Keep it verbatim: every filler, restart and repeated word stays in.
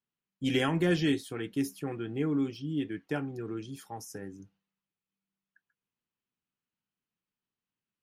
Il est engagé sur les questions de néologie et de terminologie française.